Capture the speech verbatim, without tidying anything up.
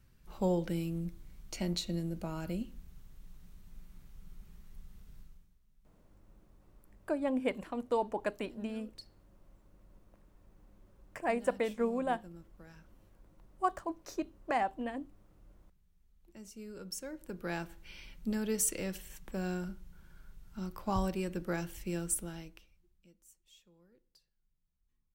holding tension in the body. ก็ยังเห็นทำตัวปกติดีใครจะไปรู้ล่ะว่าเขาคิดแบบนั้น As you observe the breath, notice if the uh, quality of the breath feels like it's short